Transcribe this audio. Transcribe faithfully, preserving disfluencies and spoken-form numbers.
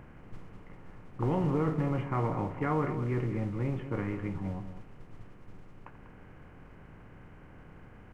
Guon wurknimmers hawwe al fjouwer jier gjin loonsferheging hân.